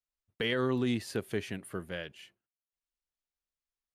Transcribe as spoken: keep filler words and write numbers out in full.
barely sufficient for veg.